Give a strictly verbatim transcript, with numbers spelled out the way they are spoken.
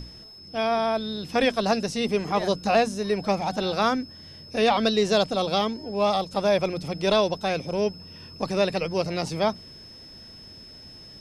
الفريق الهندسي في محافظة تعز لمكافحة الألغام يعمل لإزالة الألغام والقذائف المتفجرة وبقايا الحروب وكذلك العبوات الناسفة.